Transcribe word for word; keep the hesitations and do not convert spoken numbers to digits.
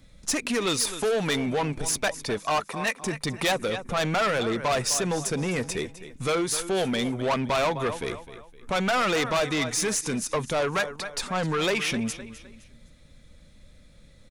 Particulars forming one perspective are connected together primarily by simultaneity, those forming one biography, primarily by the existence of direct time relations